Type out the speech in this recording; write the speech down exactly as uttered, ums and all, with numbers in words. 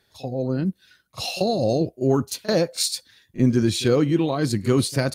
call in, call or text into the show. Utilize the Ghost Tats